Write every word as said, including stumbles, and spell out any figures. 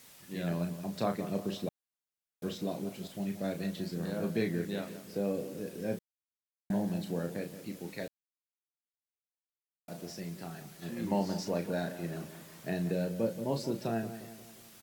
You yeah. know, and I'm talking upper slot, upper slot, which was twenty-five inches or, yeah. or bigger. Yeah. So that's moments where I've had people catch at the same time, and moments like that, you know. And uh, but most of the time,